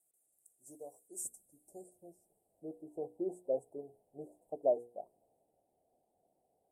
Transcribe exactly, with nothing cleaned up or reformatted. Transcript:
Jedoch ist die technisch mögliche Höchstleistung nicht vergleichbar.